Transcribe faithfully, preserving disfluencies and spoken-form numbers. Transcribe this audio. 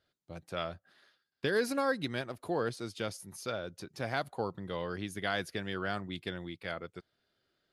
But uh, there is an argument, of course, as Justin said, to, to have Corbin go, or he's the guy that's going to be around week in and week out at this.